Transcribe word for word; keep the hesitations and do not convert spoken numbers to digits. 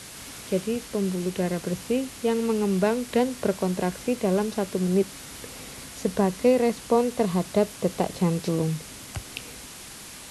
Jadi pembuluh darah bersih yang mengembang dan berkontraksi dalam satu menit sebagai respon terhadap detak jantung.